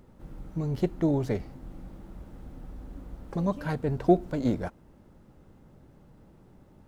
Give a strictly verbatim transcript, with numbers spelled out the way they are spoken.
มึงคิดดูสิมันก็กลายเป็นทุกข์ไปอีกอะ